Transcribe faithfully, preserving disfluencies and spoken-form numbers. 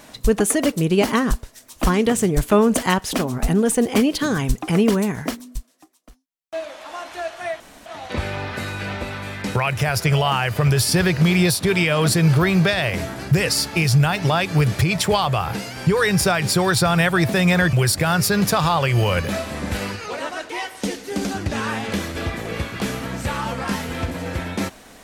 with the Civic Media app. Find us in your phone's app store and listen anytime, anywhere. Broadcasting live from the Civic Media Studios in Green Bay, this is Nightlight with Pete Schwaba, your inside source on everything entertainment, Wisconsin to Hollywood.